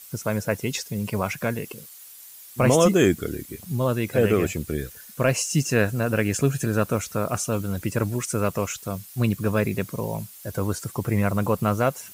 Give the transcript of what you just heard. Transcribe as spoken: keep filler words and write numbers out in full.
Мы с вами соотечественники, ваши коллеги. Прости... Молодые коллеги. Молодые коллеги. Это очень приятно. Простите, да, дорогие слушатели, за то, что, особенно петербуржцы, за то, что мы не поговорили про эту выставку примерно год назад.